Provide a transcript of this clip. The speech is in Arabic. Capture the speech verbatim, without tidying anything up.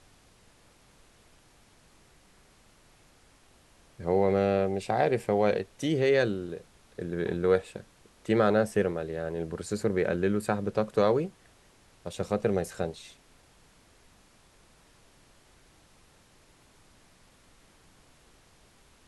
هو ما مش عارف، هو التي هي ال- اللي, اللي وحشة. تي معناها سيرمال، يعني البروسيسور بيقللوا سحب طاقته قوي عشان خاطر ما يسخنش.